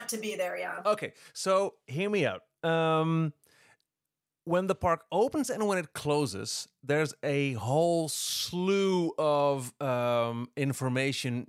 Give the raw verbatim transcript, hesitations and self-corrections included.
to be there, yeah. Okay, so hear me out. Um, when the park opens and when it closes, there's a whole slew of um, information